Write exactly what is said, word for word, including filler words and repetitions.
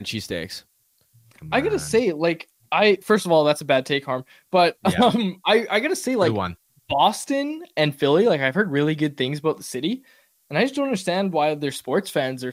cheesesteaks. I gotta say, like, I first of all, that's a bad take, Harm. But yeah. um, I I gotta say, like, Boston and Philly, like, I've heard really good things about the city, and I just don't understand why their sports fans are